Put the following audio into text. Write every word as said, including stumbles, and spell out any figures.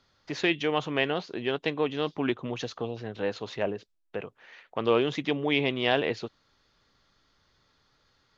¿Qué soy yo más o menos? Yo no tengo, yo no publico muchas cosas en redes sociales, pero cuando hay un sitio muy genial, eso